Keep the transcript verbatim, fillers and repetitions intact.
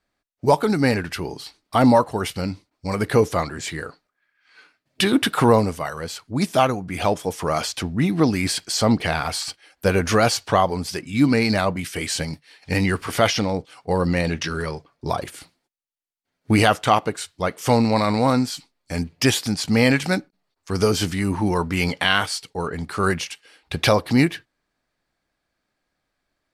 Welcome to Manager Tools. I'm Mark Horstman, one of the co-founders here. Due to coronavirus, we thought it would be helpful for us to re-release some casts that address problems that you may now be facing in your professional or managerial life. We have topics like phone one-on-ones and distance management for those of you who are being asked or encouraged to telecommute.